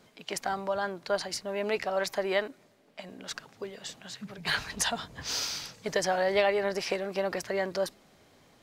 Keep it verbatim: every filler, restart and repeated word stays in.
y que estaban volando todas a seis de noviembre y que ahora estarían en Los Capullos, no sé por qué lo pensaba. Entonces ahora llegarían y nos dijeron que no, que estarían todas